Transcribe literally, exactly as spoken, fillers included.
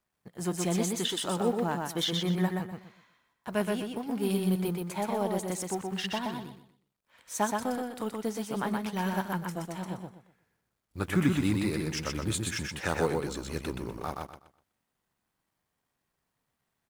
Sozialistisches Europa zwischen den Blöcken. Aber wie umgehen mit dem Terror des Despoten Stalin? Sartre drückte sich um eine klare Antwort herum. Natürlich lehnte er den stalinistischen Terror in der Sowjetunion ab.